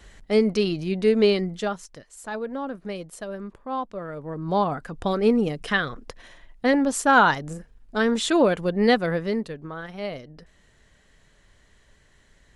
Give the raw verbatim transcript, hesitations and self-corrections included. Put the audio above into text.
Indeed, you do me injustice. I would not have made so improper a remark upon any account, and besides, I am sure it would never have entered my head.